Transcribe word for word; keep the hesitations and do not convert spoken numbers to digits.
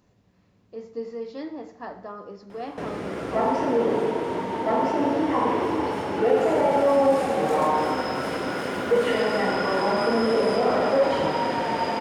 its decision has cut down its warehousing costs.